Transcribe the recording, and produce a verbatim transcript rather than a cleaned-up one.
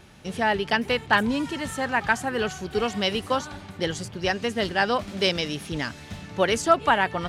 La provincia de Alicante también quiere ser la casa de los futuros médicos de los estudiantes del grado de Medicina. Por eso, para conocer